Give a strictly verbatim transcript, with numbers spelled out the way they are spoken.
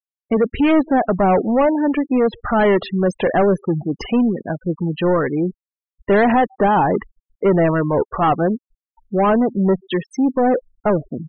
It appears that about one hundred years prior to Mister Ellison's attainment of his majority, there had died, in a remote province, one Mister Seabright Ellison.